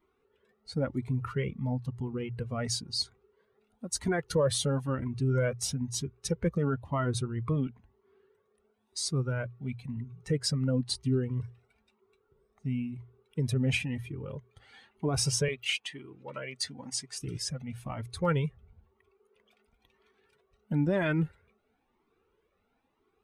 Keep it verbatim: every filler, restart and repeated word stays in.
so that we can create multiple RAID devices. Let's connect to our server and do that, since it typically requires a reboot, so that we can take some notes during the intermission, if you will. We'll S S H to one ninety-two dot one sixty-eight dot seventy-five dot twenty, and then